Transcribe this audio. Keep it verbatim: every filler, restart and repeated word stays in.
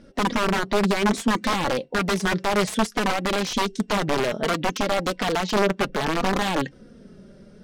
pentru următorii ani sunt clare: o dezvoltare sustenabilă și echitabilă, reducerea decalajelor pe plan rural.